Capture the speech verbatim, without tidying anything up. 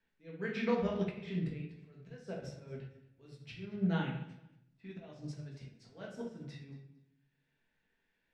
The original publication date for this episode was June ninth, two thousand seventeen. So let's listen to